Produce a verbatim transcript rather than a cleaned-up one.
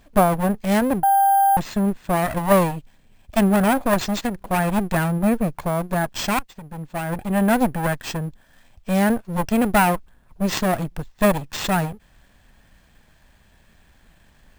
Baldwin and the b*** were soon far away, and when our horses had quieted down we recalled that shots had been fired in another direction, and, looking about, we saw a pathetic sight.